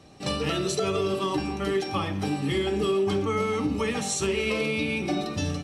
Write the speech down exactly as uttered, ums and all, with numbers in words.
And the smell of Uncle Perry's pipe and hearing the whippoorwill sing.